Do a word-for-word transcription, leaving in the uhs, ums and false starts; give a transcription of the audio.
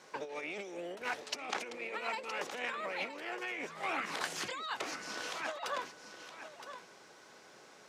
Boy, you do not talk to me about my family, you hear me? Stop!